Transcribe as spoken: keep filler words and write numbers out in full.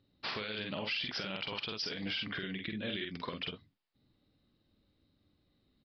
bevor er den Aufstieg seiner Tochter zur englischen Königin erleben konnte.